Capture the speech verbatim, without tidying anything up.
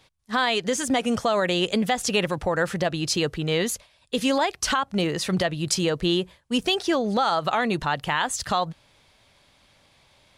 Hi, this is Megan Cloherty, investigative reporter for W T O P News. If you like top news from W T O P, we think you'll love our new podcast called